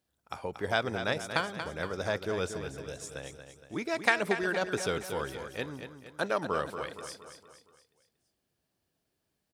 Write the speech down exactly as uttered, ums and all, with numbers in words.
I hope you're having a nice time whenever the heck you're listening to this thing. We got kind of a weird episode for you in a number of ways.